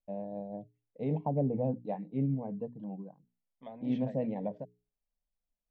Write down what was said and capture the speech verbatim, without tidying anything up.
آه، ايه الحاجه اللي جاهز، يعني ايه المعدات اللي موجوده عندك؟ ما في عنديش مثلا حاجة. يعني لو